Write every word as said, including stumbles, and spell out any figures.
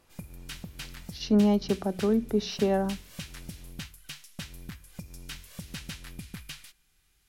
Щенячий патруль пещера.